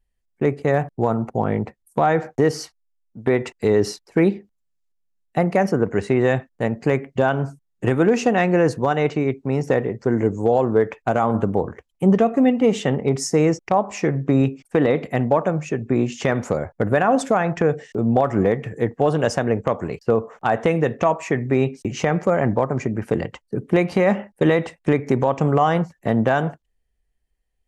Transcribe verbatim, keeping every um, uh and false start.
Click here, one point five. This bit is three. And cancel the procedure. Then click done. Revolution angle is one eighty. It means that it will revolve it around the bolt. In the documentation, it says top should be fillet and bottom should be chamfer. But when I was trying to model it, it wasn't assembling properly. So I think the top should be chamfer and bottom should be fillet. So click here, fillet, click the bottom line and done.